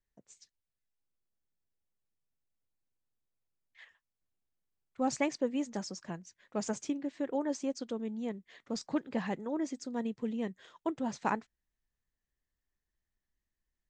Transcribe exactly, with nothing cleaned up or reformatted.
Jetzt. Du hast längst bewiesen, dass du es kannst. Du hast das Team geführt, ohne es je zu dominieren. Du hast Kunden gehalten, ohne sie zu manipulieren. Und du hast Verantwortung.